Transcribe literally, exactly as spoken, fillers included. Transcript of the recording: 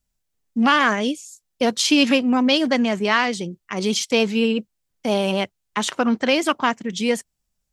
Mas eu tive, no meio da minha viagem, a gente teve, é, acho que foram três ou quatro dias